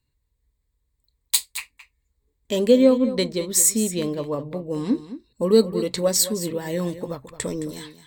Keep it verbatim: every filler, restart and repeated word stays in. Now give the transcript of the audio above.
engeri obudde gye busiibye nga bwa bbugumu olw'eggulo tewasuubirwayo nkuba kutonnya